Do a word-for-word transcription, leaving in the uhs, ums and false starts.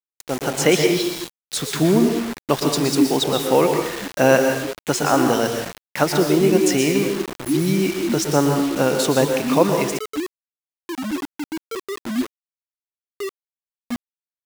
dann tatsächlich zu tun, noch dazu mit so großem Erfolg, äh, das andere. Kannst du weniger erzählen, wie das dann äh, so weit gekommen ist?